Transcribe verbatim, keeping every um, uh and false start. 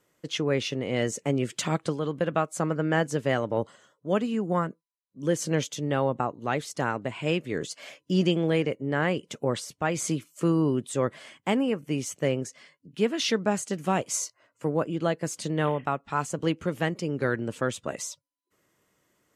situation is, and you've talked a little bit about some of the meds available. What do you want listeners to know about lifestyle behaviors, eating late at night or spicy foods or any of these things? Give us your best advice for what you'd like us to know about possibly preventing GERD in the first place.